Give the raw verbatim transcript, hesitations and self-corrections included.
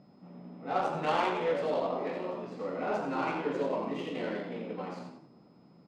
When I was nine years old, I'll get to this story. When I was nine years old, a missionary came to my school.